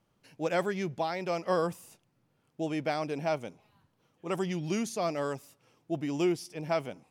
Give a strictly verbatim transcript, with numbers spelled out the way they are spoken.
Whatever you bind on earth will be bound in heaven. Whatever you loose on earth will be loosed in heaven.